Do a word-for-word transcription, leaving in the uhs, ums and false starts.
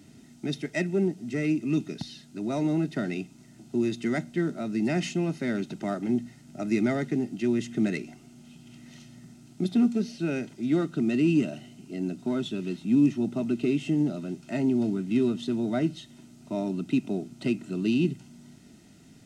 Mister Edwin J. Lucas, the well-known attorney, who is director of the National Affairs Department of the American Jewish Committee. Mister Lucas, uh, your committee, uh, in the course of its usual publication of an annual review of civil rights called The People Take the Lead,